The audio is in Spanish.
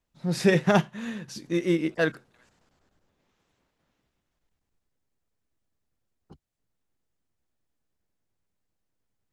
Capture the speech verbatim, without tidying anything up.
O sea, sí, y, y el-